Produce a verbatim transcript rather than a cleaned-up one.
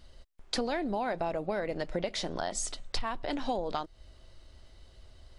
To learn more about a word in the prediction list, tap and hold on